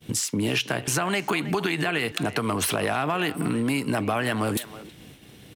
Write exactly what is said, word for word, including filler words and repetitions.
smještaj. Za one koji budu i dalje na tome ustrajavali, mi nabavljamo